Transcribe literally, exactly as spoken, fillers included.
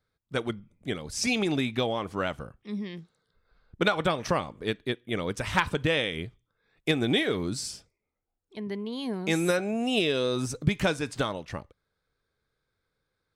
that would, you know, seemingly go on forever. Mm-hmm. But not with Donald Trump. It, it, you know, it's a half a day in the news. In the news. In the news because it's Donald Trump.